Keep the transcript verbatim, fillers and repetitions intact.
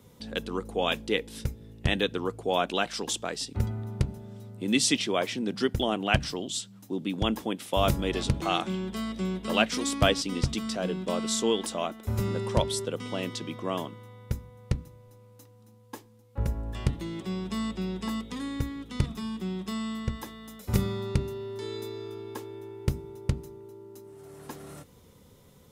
at the required depth and at the required lateral spacing. In this situation, the drip line laterals will be one point five metres apart. The lateral spacing is dictated by the soil type and the crops that are planned to be grown.